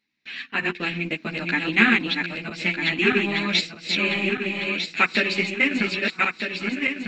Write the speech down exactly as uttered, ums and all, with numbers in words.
Habitualmente cuando caminamos, cuando señalamos factores externos, los factores externos